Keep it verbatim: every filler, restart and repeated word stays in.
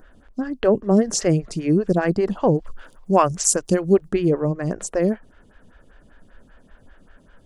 I don't mind saying to you that I did hope once that there would be a romance there.